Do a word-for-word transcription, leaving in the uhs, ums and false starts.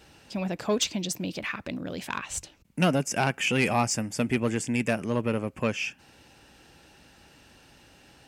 can, with a coach, can just make it happen really fast. No, that's actually awesome. Some people just need that little bit of a push.